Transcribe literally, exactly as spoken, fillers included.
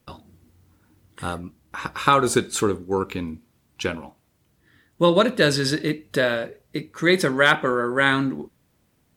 Um, h- how does it sort of work in general? Well, what it does is it uh, it creates a wrapper around